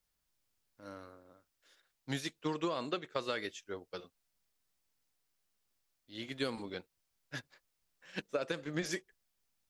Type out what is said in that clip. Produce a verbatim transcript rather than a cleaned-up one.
Ha. Müzik durduğu anda bir kaza geçiriyor bu kadın. İyi gidiyorum bugün. Zaten bir müzik